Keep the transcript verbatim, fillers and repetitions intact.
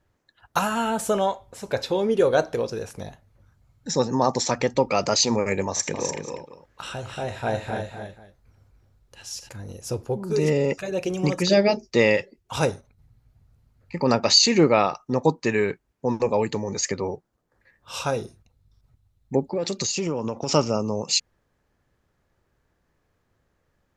ああ、その、そっか、調味料がってことですね。そうですね。まあ、あと酒とか出汁も入れますけど。はいはいはいはいはい。確かに。そう、僕、一で、回だけ煮物作っ、肉じゃがってはい。結構なんか汁が残ってるものが多いと思うんですけど、はい。僕はちょっと汁を残さずあの、